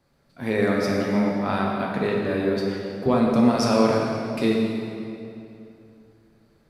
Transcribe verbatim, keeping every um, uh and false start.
Gedeón se animó a, a creerle a Dios, cuanto más ahora que